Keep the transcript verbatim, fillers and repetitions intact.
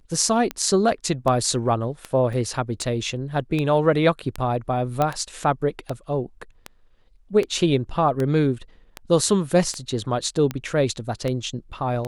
The site selected by Sir Ranulph for his habitation had been already occupied by a vast fabric of oak, which he in part removed, though some vestiges might still be traced of that ancient pile.